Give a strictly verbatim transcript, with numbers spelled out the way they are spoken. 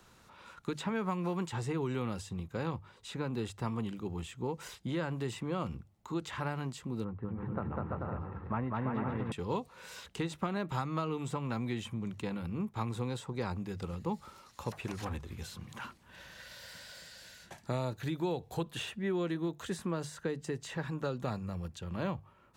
그 참여 방법은 자세히 올려놨으니까요. 시간 되실 때 한번 읽어보시고 이해 안 되시면 그거 잘하는 친구들한테 많이 많이 해주죠. 게시판에 반말 음성 남겨주신 분께는 방송에 소개 안 되더라도 커피를 보내드리겠습니다. 아, 그리고 곧 십이월이고 크리스마스가 이제 채 한 달도 안 남았잖아요.